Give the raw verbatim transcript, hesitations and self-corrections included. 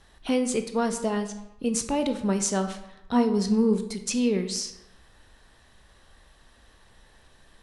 Hence it was that, in spite of myself, I was moved to tears.